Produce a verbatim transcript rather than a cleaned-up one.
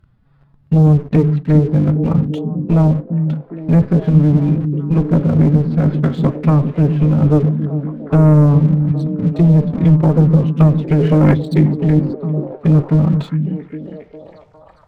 more takes place in advance. Now, next session we will look at the various aspects of translation and the uh, thing is importance of translation which takes place in a plant.